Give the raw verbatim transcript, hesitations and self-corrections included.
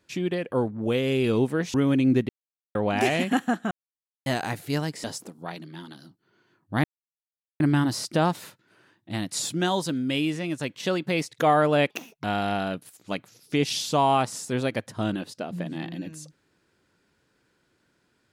shoot it or way over ruining the other way. Yeah, I feel like just the right amount of right amount of stuff, and it smells amazing. It's like chili paste, garlic, uh, like fish sauce. There's like a ton of stuff in it, and it's